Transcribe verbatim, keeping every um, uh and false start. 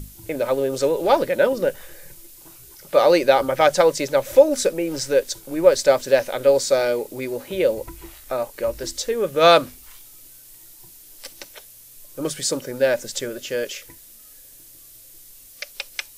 Even though Halloween was a little while ago now, wasn't it? But I'll eat that. My vitality is now full, so it means that we won't starve to death, and also we will heal. Oh god, there's two of them. There must be something there if there's two at the church.